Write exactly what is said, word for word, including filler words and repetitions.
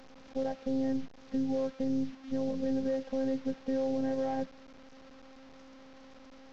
Collecting in, two working, you know, we've been in the clinic, but still, whenever I